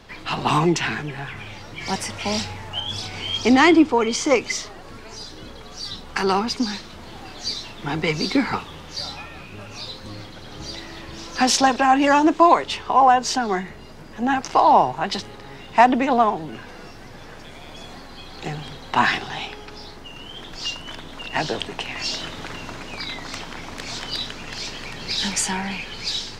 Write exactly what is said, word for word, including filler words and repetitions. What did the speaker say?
A long time now. What's it for? In nineteen forty-six, I lost my, my baby girl. I slept out here on the porch all that summer. And that fall, I just had to be alone. And finally, I built the cabin. I'm sorry.